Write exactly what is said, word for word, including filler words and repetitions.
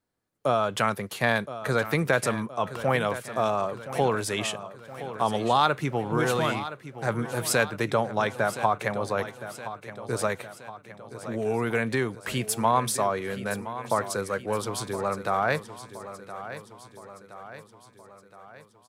uh, Jonathan Kent, because I think that's a, a point of uh, polarization. Um, a lot of people really have have said that they don't like that Pa Kent was like, it's like, what were we gonna do? Pete's mom saw you, and then Clark says like, what was I supposed to do? Let him die?